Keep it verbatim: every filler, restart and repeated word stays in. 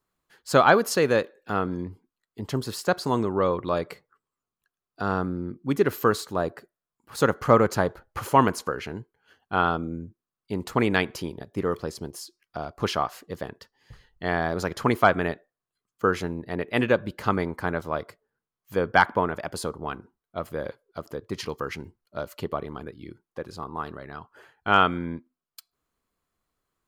So I would say that um, in terms of steps along the road, like um, we did a first like sort of prototype performance version um, in twenty nineteen at Theater Replacement's uh, Push-Off event. Uh, it was like a twenty-five minute version, and it ended up becoming kind of like the backbone of episode one of the of the digital version of K Body and Mind that you that is online right now. Um,